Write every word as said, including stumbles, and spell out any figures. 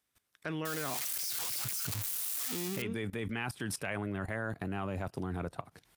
and learn it all. Mm-hmm. Hey, they've, they've mastered styling their hair, and now they have to learn how to talk.